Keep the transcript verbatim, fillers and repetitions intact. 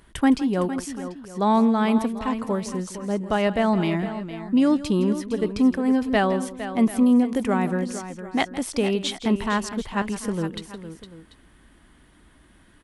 twenty yokes, long lines of pack horses led by a bell mare, mule teams with a tinkling of bells and singing of the drivers, met the stage and passed with happy salute.